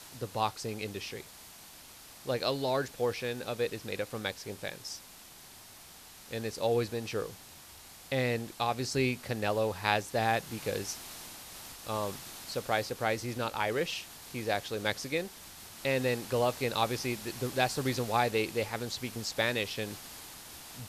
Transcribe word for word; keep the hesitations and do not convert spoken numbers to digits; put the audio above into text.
the boxing industry. Like, a large portion of it is made up from Mexican fans. And it's always been true. And obviously Canelo has that because, um, surprise, surprise, he's not Irish. He's actually Mexican. And then Golovkin, obviously, th th that's the reason why they, they have him speaking Spanish and